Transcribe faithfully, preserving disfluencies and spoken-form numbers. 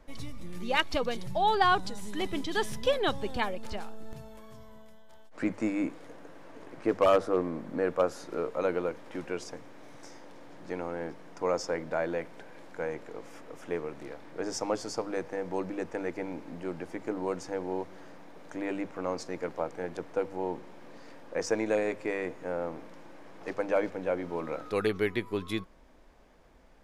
The actor went all out to slip into the skin of the character. प्रीति के पास और मेरे पास अलग-अलग tutors हैं जिन्होंने थोड़ा सा एक डायलेक्ट का एक फ्लेवर दिया. वैसे समझ तो सब लेते हैं, बोल भी लेते हैं, लेकिन जो डिफ़िकल्ट वर्ड्स हैं वो क्लियरली प्रोनाउंस नहीं कर पाते हैं जब तक वो ऐसा नहीं लगे कि एक पंजाबी पंजाबी बोल रहा है. थोड़ी बेटी कुलजीत